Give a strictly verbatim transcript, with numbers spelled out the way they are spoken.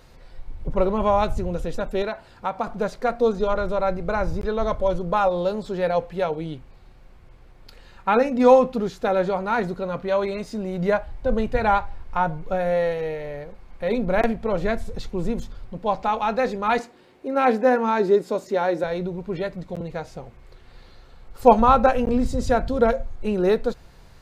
O programa vai ao ar de segunda a sexta-feira, a partir das quatorze horas, horário de Brasília, logo após o Balanço Geral Piauí. Além de outros telejornais do canal piauiense, Lídia também terá a, é, é, em breve projetos exclusivos no portal A dez mais e nas demais redes sociais aí do Grupo Jet de Comunicação. Formada em licenciatura em Letras,